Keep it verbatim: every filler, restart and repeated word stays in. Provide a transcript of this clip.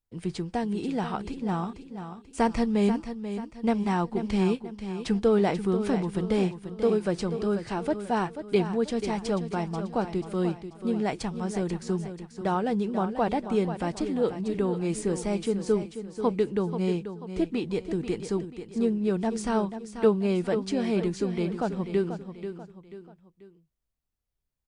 vì chúng ta nghĩ là họ thích nó. Gian thân mến, năm nào cũng thế, chúng tôi lại vướng phải một vấn đề. Tôi và chồng tôi khá vất vả để mua cho cha chồng vài món quà tuyệt vời, nhưng lại chẳng bao giờ được dùng. Đó là những món quà đắt tiền và chất lượng như đồ nghề sửa xe chuyên dụng, hộp đựng đồ nghề, thiết bị điện tử tiện dụng. Nhưng nhiều năm sau, đồ nghề vẫn chưa hề được dùng đến còn hộp đựng.